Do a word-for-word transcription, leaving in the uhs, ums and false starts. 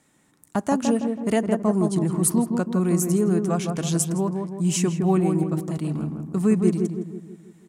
а также ряд дополнительных услуг, которые сделают ваше торжество еще более неповторимым. Выберите